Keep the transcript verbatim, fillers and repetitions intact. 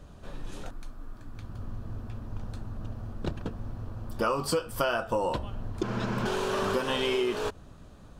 Go to Fairport. I'm gonna need